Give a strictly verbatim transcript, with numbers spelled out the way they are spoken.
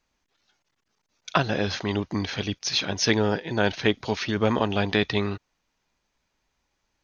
Alle elf Minuten verliebt sich ein Single in ein Fake-Profil beim Online-Dating.